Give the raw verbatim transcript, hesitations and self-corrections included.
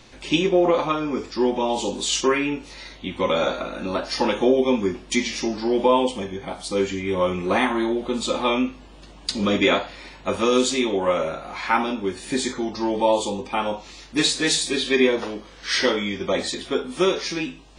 keyboard at home with drawbars on the screen. You've got a, an electronic organ with digital drawbars, maybe perhaps those of you who own Lowry organs at home, or maybe a, a Verzi or a, a Hammond with physical drawbars on the panel. This, this, this video will show you the basics, but virtually